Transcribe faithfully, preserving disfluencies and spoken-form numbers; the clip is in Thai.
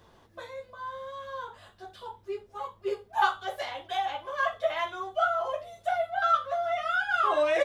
แม่งมากกระทบวิบวับวิบวับกระแสงแดดมากแกรู้เปล่าดีใจมากเลยอ่ะโอ้ย